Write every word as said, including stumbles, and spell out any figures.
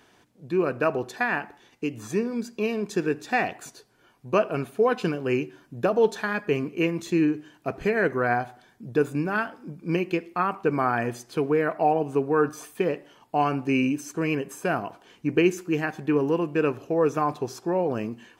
do a double tap, it zooms into the text. But unfortunately, double tapping into a paragraph does not make it optimized to where all of the words fit on the screen itself. You basically have to do a little bit of horizontal scrolling,